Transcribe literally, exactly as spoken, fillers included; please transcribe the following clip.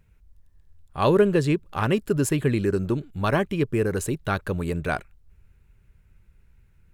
ஔரங்கசீப் அனைத்து திசைகளிலிருந்தும் மராட்டியப் பேரரசைத் தாக்க முயன்றார்.